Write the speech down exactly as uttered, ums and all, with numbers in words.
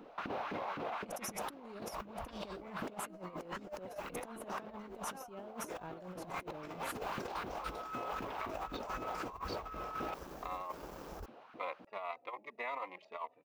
Estos estudios muestran que algunas clases de meteoritos están cercanamente asociados a algunos asteroides. Uh, but uh, don't get down on yourself.